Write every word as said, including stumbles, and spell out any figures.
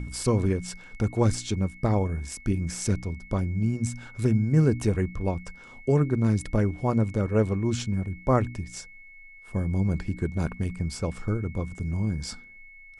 Soviets, the question of power is being settled by means of a military plot organized by one of the revolutionary parties. For a moment he could not make himself heard above the noise.